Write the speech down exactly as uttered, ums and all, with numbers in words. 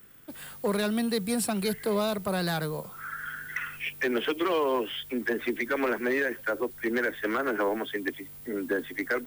¿O realmente piensan que esto va a dar para largo? Nosotros intensificamos las medidas estas dos primeras semanas, las vamos a intensificar